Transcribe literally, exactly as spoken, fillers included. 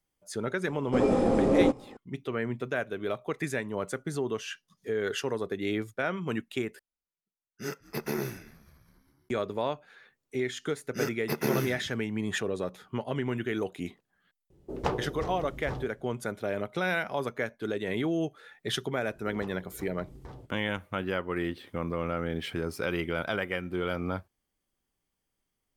Ezért mondom, hogy, hogy egy, mit tudom én, mint a Daredevil, akkor tizennyolc epizódos ö, sorozat egy évben, mondjuk két kiadva, és közte pedig egy valami esemény minisorozat, ami mondjuk egy Loki. És akkor arra a kettőre koncentráljanak le, az a kettő legyen jó, és akkor mellette meg menjenek a filmek. Igen, nagyjából így gondolnám én is, hogy ez elég lenne, elegendő lenne.